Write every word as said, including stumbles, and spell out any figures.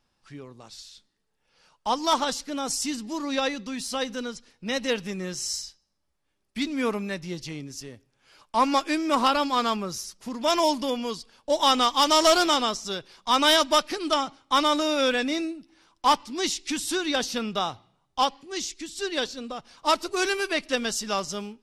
kıyorlar. Allah aşkına siz bu rüyayı duysaydınız ne derdiniz? Bilmiyorum ne diyeceğinizi. Ama Ümmü Haram anamız, kurban olduğumuz o ana, anaların anası. Anaya bakın da analığı öğrenin. altmış küsür yaşında, altmış küsür yaşında artık ölümü beklemesi lazım.